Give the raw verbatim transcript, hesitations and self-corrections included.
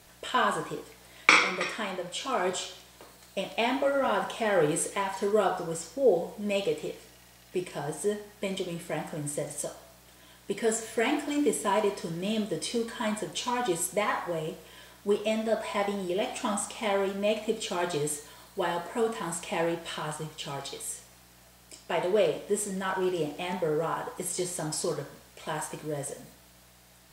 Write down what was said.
positive, and the kind of charge an amber rod carries after rubbed with wool, negative, because Benjamin Franklin said so. Because Franklin decided to name the two kinds of charges that way, we end up having electrons carry negative charges while protons carry positive charges. By the way, this is not really an amber rod, it's just some sort of plastic resin.